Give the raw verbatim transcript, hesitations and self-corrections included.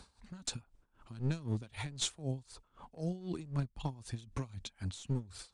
matter? I know that henceforth all in my path is bright and smooth.